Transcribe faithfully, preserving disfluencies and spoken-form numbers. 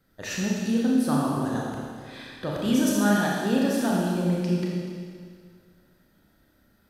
Schnitt ihren Sommerurlaub. Doch dieses Mal hat jedes Familienmitglied